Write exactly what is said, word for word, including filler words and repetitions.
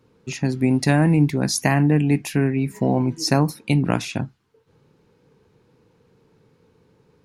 The language has been turned into a standard literary form itself in Russia.